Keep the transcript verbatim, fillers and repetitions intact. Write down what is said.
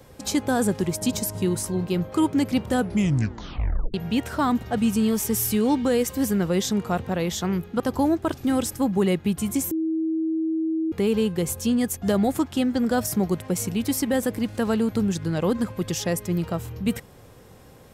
Чита за туристические услуги. Крупный криптообменник BitHump объединился с Seoul-based with Innovation Corporation. По такому партнерству более пятидесяти отелей, гостиниц, домов и кемпингов смогут поселить у себя за криптовалюту международных путешественников.